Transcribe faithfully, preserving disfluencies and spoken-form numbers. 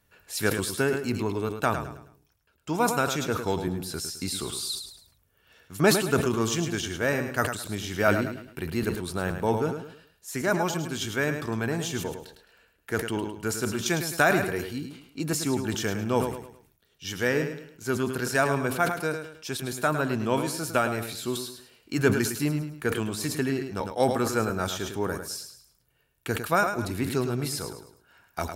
святостта и благодатта му. Това значи да ходим с Исус. Вместо да продължим да живеем, както сме живяли преди да познаем Бога, сега можем да живеем променен живот, като да събличем стари дрехи и да си обличем нови. Живеем, за да отразяваме факта, че сме станали нови създания в Исус и да блестим като носители на образа на нашия Творец. Каква удивителна мисъл!